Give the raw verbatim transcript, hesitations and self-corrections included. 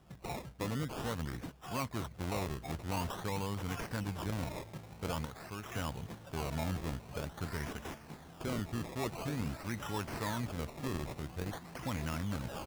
By the mid-seventies, rock was bloated with long solos and extended jams, but on their first album, the Ramones went back to basics. Done through fourteen three-chord songs and a flute that takes twenty-nine minutes.